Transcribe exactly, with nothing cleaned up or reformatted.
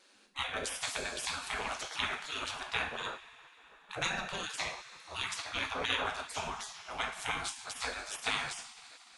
and was thinking to himself he wanted to carry a key to the dead man. And then the police, the likes of the man with the torch, who went first, ascended the stairs.